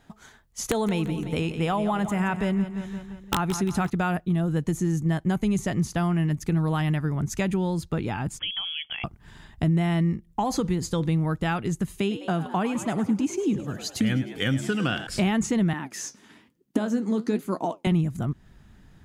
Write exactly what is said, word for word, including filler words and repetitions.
Still a maybe. They they all want it to happen. Obviously, we talked about, you know, that this is not, nothing is set in stone and it's going to rely on everyone's schedules. But yeah, it's out. And then also be, still being worked out is the fate of Audience Network and D C Universe. Two, and, and Cinemax. And Cinemax. Doesn't look good for all, any of them.